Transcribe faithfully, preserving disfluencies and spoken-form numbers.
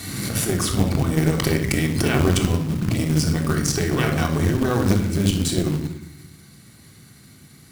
Fix one point eight update. The game, the yeah. original game is in a great state right yeah. now. But here we are with the Division two.